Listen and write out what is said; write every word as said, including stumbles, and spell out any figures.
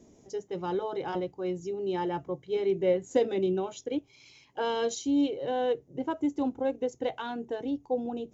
aceste valori ale coeziunii, ale apropierii de semenii noștri. Uh, și, uh, de fapt, este un proiect despre a întări comunitatea.